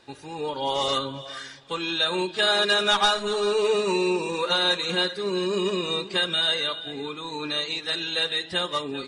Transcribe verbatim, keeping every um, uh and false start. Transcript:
قل لو كان معه آلهة كما يقولون إذا لابتغوا